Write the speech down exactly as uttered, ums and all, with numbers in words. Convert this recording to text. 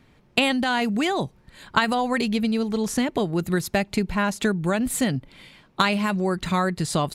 And I will. I've already given you a little sample with respect to Pastor Brunson. I have worked hard to solve